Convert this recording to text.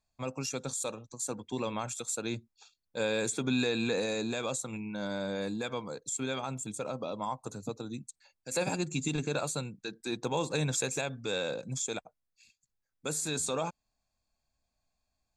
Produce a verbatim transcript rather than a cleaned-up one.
عمال كل شويه تخسر تخسر بطوله ما عارفش تخسر ايه. آه، اسلوب الل- الل- اللعب اصلا من آه، اللعبه اسلوب اللعب عندي في الفرقه بقى معقد الفتره دي. هتلاقي في حاجات كتير كده اصلا ت- ت- تبوظ اي نفسيه لاعب آه، نفسه يلعب. بس الصراحه